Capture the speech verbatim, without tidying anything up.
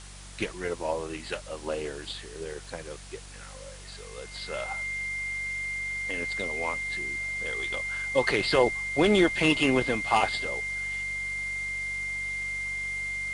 get rid of all of these uh, layers here. They're kind of getting in our way. So let's, uh, and it's going to want to, there we go. Okay, so when you're painting with Impasto,